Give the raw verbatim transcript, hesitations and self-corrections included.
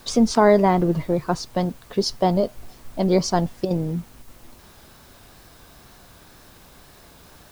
She lives in Saarland with her husband Chris Bennett and their son Finn.